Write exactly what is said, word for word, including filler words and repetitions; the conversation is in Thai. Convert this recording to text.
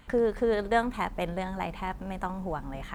คือคือเรื่องแผลเป็นเรื่องอะไรแทบไม่ต้องห่วงเลยค่ะ